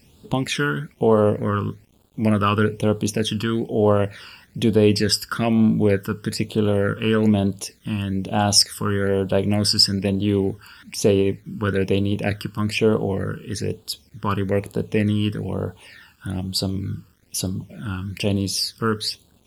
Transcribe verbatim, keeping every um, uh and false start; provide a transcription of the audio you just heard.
acupuncture or or one of the other therapies that you do, or do they just come with a particular ailment and ask for your diagnosis, and then you say whether they need acupuncture, or is it body work that they need, or um, some some um, Chinese herbs?